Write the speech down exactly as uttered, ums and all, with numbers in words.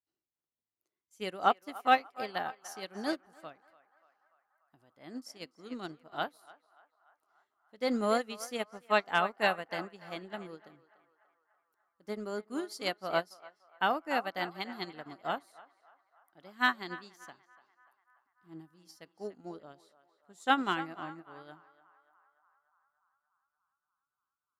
Ser du op til folk, eller ser du ned på folk? Og hvordan ser Gud mon på os? For den måde, vi ser på folk, afgør, hvordan vi handler mod dem. Og den måde, Gud ser på os, afgør, hvordan han handler mod os. Og det har han vist sig. Han har vist sig god mod os på så mange områder.